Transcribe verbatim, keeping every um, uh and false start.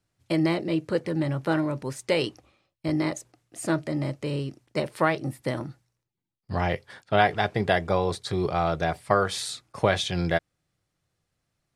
and that may put them in a vulnerable state, and that's something that they that frightens them. Right. So I, I think that goes to uh, that first question that